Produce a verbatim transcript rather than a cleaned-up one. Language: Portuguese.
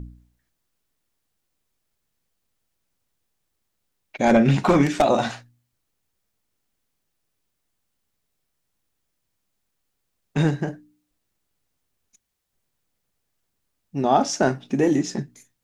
Cara, nunca ouvi falar. Nossa, que delícia.